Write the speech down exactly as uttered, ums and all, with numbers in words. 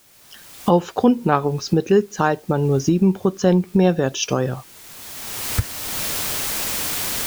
Auf Grundnahrungsmittel zahlt man nur sieben Prozent Mehrwertsteuer.